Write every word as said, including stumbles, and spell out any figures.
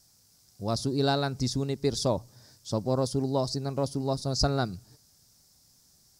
Wasu ilalan disuni pirsa sapa Rasulullah sinten Rasulullah sallallahu alaihi wasallam